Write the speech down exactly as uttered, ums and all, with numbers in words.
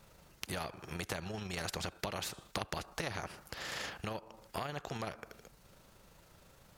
ja mitä mun mielestä on se paras tapa tehdä. No aina kun mä